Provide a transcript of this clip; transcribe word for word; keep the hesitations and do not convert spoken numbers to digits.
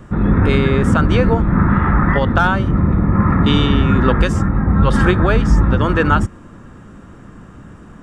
eh, San Diego, Otay y lo que es los freeways, de donde nace